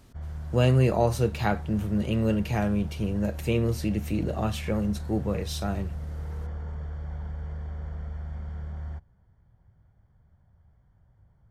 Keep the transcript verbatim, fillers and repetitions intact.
Langley also captained from the England Academy team that famously defeated the Australian schoolboys side.